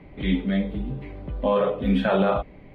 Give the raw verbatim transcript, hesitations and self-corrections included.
treatment की और इंशाल्लाह